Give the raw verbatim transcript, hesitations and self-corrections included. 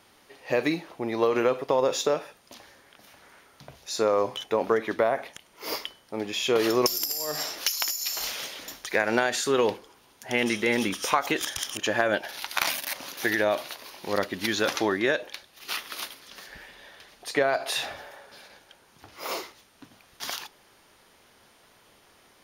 heavy when you load it up with all that stuff, so don't break your back. Let me just show you a little bit more. It's got a nice little handy dandy pocket, which I haven't figured out what I could use that for yet. It's got